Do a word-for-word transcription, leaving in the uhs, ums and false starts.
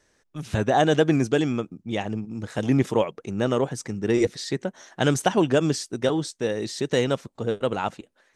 فده انا ده بالنسبه لي م- يعني مخليني في رعب ان انا اروح اسكندريه في الشتاء. انا مستحول جو جو الشتاء هنا في القاهره بالعافيه.